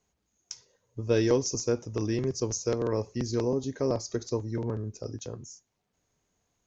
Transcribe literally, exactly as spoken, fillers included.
They also set the limits of several physiological aspects of human intelligence.